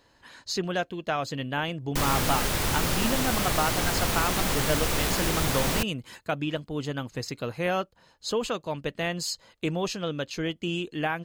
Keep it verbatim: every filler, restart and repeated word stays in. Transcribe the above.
Simula two thousand nine, bumaba ang bilang ng mga bata na sa tamang development sa limang domain. Kabilang po dyan ng physical health, social competence, emotional maturity, lang-